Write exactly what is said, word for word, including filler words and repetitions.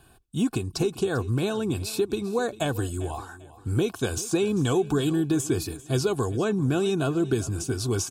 You can take care of mailing and shipping wherever you are. Make the same no-brainer decision as over one million other businesses with